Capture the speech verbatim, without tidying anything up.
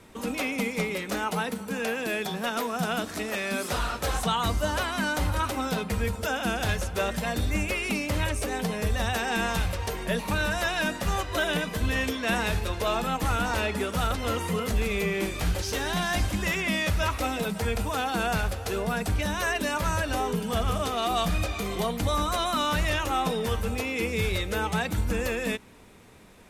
معك بالهوى خير صعبة أحبك بس بخليها سهلة الحب طفل الأكبر عقله صغير شكلي بحبك وتوكل على الله والله يعوضني معك